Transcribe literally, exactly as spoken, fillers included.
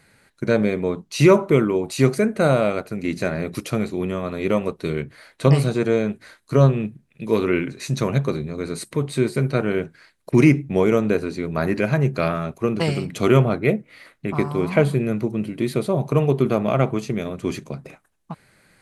그다음에 뭐 지역별로 지역센터 같은 게 있잖아요. 구청에서 운영하는 이런 것들. 저는 네. 사실은 그런 거를 신청을 했거든요. 그래서 스포츠 센터를 구립 뭐 이런 데서 지금 많이들 하니까 그런 데서 좀 네. 저렴하게 이렇게 또 할 수 아. 있는 부분들도 있어서 그런 것들도 한번 알아보시면 좋으실 것 같아요.